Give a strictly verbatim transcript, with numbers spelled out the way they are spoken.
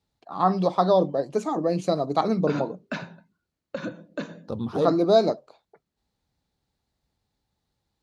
عنده حاجة وأربعين تسعة وأربعين سنة بيتعلم برمجة. طب ما حلو. وخلّي بالك